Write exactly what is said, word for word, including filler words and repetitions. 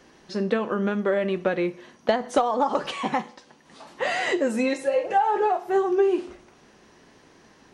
and don't remember anybody, that's all I'll get. Is you say, no, don't film me.